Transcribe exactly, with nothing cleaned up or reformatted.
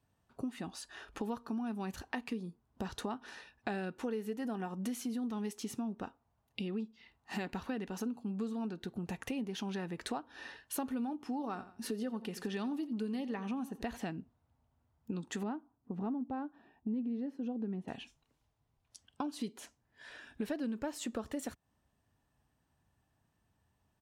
confiance, pour voir comment elles vont être accueillies par toi, euh, pour les aider dans leur décision d'investissement ou pas. Et oui, euh, parfois il y a des personnes qui ont besoin de te contacter et d'échanger avec toi, simplement pour euh, se dire, ok, est-ce que j'ai envie de donner de l'argent à cette personne ? Donc tu vois, faut vraiment pas négliger ce genre de message. Ensuite, le fait de ne pas supporter certains